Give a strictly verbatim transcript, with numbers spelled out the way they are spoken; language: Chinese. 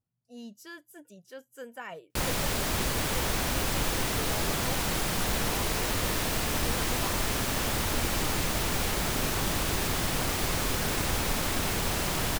以就是自己就正在